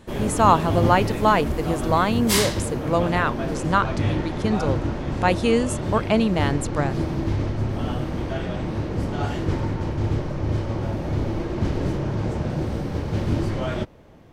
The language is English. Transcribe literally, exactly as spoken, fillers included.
He saw how the light of life that his lying lips had blown out was not to be rekindled by his or any man's breath.